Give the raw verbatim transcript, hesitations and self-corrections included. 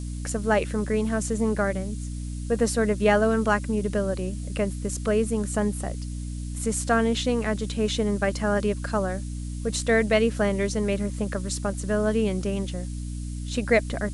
of light from greenhouses and gardens, with a sort of yellow and black mutability against this blazing sunset, this astonishing agitation and vitality of color, which stirred Betty Flanders and made her think of responsibility and danger. She gripped